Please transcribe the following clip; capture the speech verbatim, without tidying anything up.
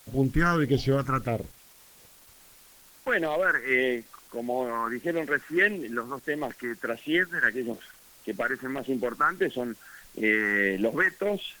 punteado de que se va a tratar? Bueno, a ver, eh, como dijeron recién, los dos temas que trascienden, aquellos que parecen más importantes, son eh, los vetos